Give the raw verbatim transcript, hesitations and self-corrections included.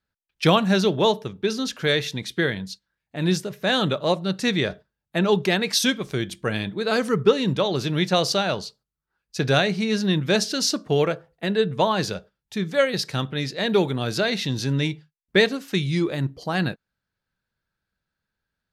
John has a wealth of business creation experience and is the founder of Nativia, an organic superfoods brand with over a billion dollars in retail sales. Today, he is an investor, supporter, and advisor to various companies and organizations in the Better for You and Planet